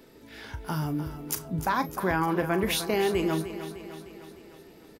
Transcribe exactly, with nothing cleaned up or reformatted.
um, background of understanding of